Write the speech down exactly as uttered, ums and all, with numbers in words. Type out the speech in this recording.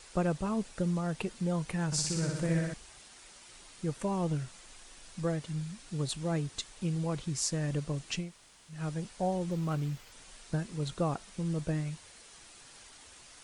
But about the Market Milcaster affair, your father, Breton, was right in what he said about Chamberlain having all the money that was got from the bank.